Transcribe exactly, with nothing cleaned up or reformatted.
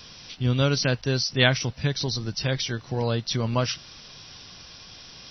You'll notice that this the actual pixels of the texture correlate to a much